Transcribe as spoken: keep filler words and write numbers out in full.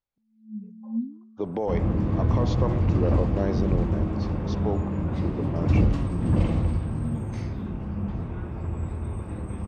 The boy, accustomed to recognizing omens, spoke through the mansion.